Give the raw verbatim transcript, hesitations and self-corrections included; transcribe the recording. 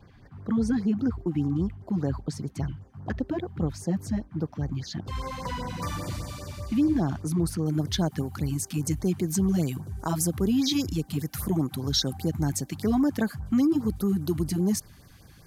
про загиблих у війні колег-освітян. А тепер про все це докладніше. Війна змусила навчати українських дітей під землею, а в Запоріжжі, яке від фронту лише в п'ятнадцяти кілометрах, нині готують до будівництва